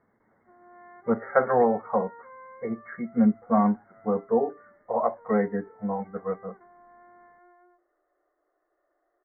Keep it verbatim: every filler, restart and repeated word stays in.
With federal help, eight treatment plants were built or upgraded along the river.